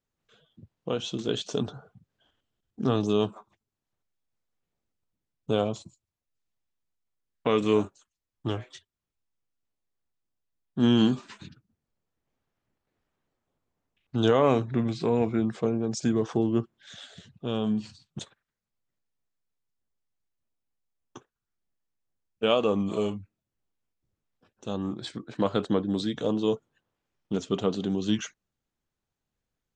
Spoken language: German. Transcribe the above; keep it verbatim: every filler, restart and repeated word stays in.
war ich so sechzehn. Also, ja, also, ja. Mhm. Ja, du bist auch auf jeden Fall ein ganz lieber Vogel. Ähm, ja, dann, ähm, dann, ich, ich mache jetzt mal die Musik an so. Und jetzt wird halt so die Musik